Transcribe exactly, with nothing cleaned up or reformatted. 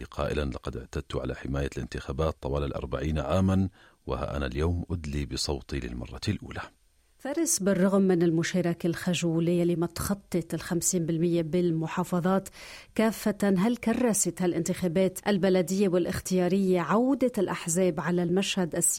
قائلا: لقد اعتدت على حماية الانتخابات طوال الأربعين عاما، وها أنا اليوم أدلي بصوتي للمرة الأولى. فارس، بالرغم من المشاركة الخجولة لما تخطت الخمسين بالمئة بالمحافظات كافة، هل كرست هالانتخابات البلدية والاختيارية عودة الأحزاب على المشهد السياسي